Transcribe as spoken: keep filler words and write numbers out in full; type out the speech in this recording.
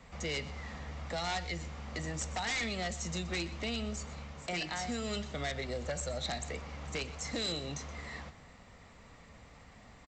God is, is inspiring us to do great things. Stay and tuned I, for my videos. That's what I was trying to say. Stay tuned.